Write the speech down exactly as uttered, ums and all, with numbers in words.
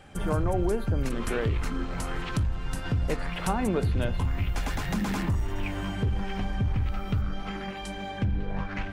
Or no wisdom in the grave. It's timelessness.